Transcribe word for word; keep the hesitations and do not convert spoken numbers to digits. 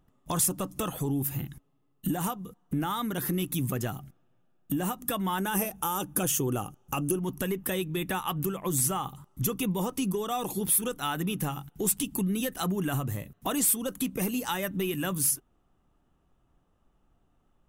और सतहत्तर हरूफ हैं। लहब नाम रखने की वजह, लहब का माना है आग का शोला। अब्दुल मुत्तलिब का एक बेटा अब्दुल उज़्ज़ा जो कि बहुत ही गोरा और खूबसूरत आदमी था, उसकी कुन्नियत अबू लहब है। और इस सूरत की पहली आयत में ये लफ्ज